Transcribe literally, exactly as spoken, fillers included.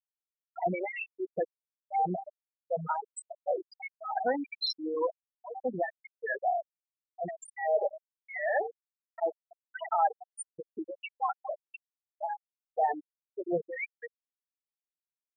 I mean, actually, because um, the months that they take on issue, I think that's a year ago. And I said, here, I told my audience to see what you want with them, them to be very